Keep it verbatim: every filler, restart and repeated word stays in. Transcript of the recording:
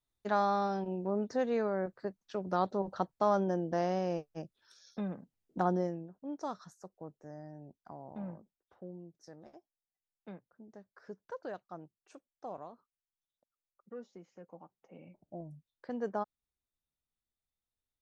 이랑 몬트리올 그쪽 나도 갔다 왔는데 응, 나는 혼자 갔었거든. 응, 어, 봄쯤에? 응. 근데 그때도 약간 춥더라. 그럴 수 있을 것 같아. 어. 근데 나